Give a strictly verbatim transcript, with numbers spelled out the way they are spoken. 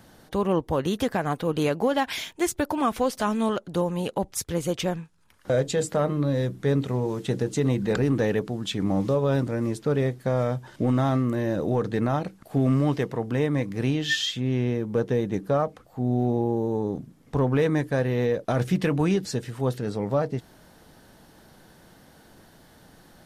Turul politic Anatolie Golea despre cum a fost anul două mii optsprezece. Acest an pentru cetățenii de rând ai Republicii Moldova intră în istorie ca un an ordinar, cu multe probleme, griji și bătăi de cap, cu probleme care ar fi trebuit să fi fost rezolvate.